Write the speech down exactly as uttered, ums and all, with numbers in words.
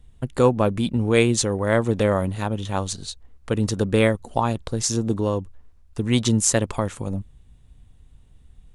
Not go by beaten ways or wherever there are inhabited houses, but into the bare, quiet places of the globe, the regions set apart for them.